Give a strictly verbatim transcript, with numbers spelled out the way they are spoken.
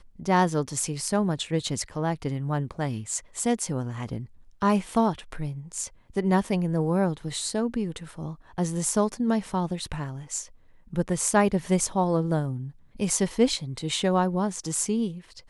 dazzled to see so much riches collected in one place, said to Aladdin, "I thought, Prince, that nothing in the world was so beautiful as the Sultan my father's palace, but the sight of this hall alone is sufficient to show I was deceived.